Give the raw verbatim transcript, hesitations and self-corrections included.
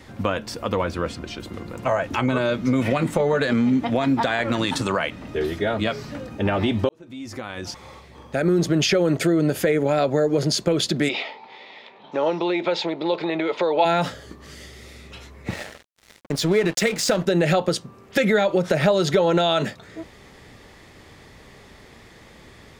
But otherwise, the rest of it's just movement. All right, I'm gonna move one forward and one diagonally to the right. There you go. Yep. And now the, both of these guys. That moon's been showing through in the Feywild where it wasn't supposed to be. No one believed us, and we've been looking into it for a while. And so we had to take something to help us figure out what the hell is going on.